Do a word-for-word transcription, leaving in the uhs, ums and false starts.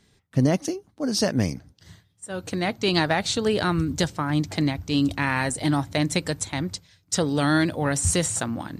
Connecting? What does that mean? So connecting, I've actually um, defined connecting as an authentic attempt to learn or assist someone.